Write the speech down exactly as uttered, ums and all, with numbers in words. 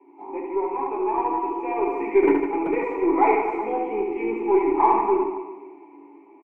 that you are not allowed to sell cigarettes unless you write smoking things for his harmful.